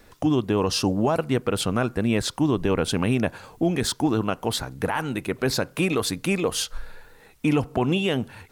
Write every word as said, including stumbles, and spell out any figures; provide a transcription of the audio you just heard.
escudos de oro. Su guardia personal tenía escudos de oro. Se imagina, un escudo es una cosa grande que pesa kilos y kilos. Y los ponían